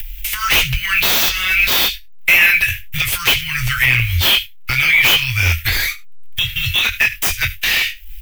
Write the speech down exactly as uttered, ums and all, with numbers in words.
firstborn sons and the firstborn of their animals. I know you saw that. What?